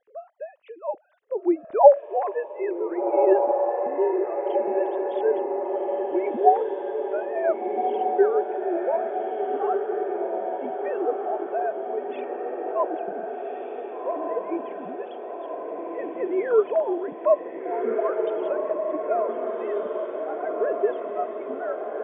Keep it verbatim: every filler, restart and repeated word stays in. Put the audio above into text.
you know, but we don't want it in our ears. We want to have spiritual life, not depend upon that which comes from the ancient mystics. And, and here's on the Republic on March second, two thousand ten. I read this about the American